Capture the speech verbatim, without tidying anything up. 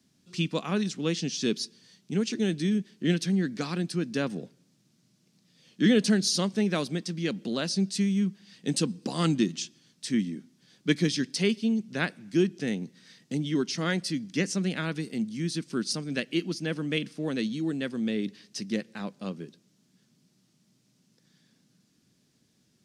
people, out of these relationships, you know what you're going to do? You're going to turn your God into a devil. You're going to turn something that was meant to be a blessing to you into bondage to you, because you're taking that good thing and you are trying to get something out of it and use it for something that it was never made for and that you were never made to get out of it.